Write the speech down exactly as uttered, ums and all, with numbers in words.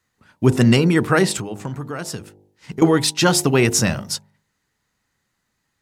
with the Name Your Price tool from Progressive. It works just the way it sounds.